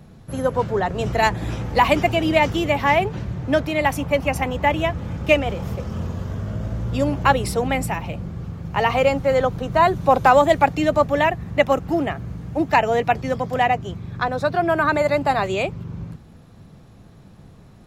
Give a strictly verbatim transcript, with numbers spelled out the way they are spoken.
Partido Popular, mientras la gente que vive aquí de Jaén no tiene la asistencia sanitaria que merece. Y un aviso, un mensaje a la gerente del hospital, portavoz del Partido Popular de Porcuna, un cargo del Partido Popular aquí. A nosotros no nos amedrenta nadie, ¿eh?